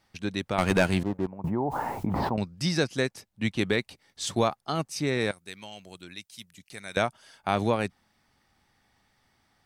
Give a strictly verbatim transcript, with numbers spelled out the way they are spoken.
de départ et d'arrivée des mondiaux. Ils sont dix athlètes du Québec, soit un tiers des membres de l'équipe du Canada à avoir été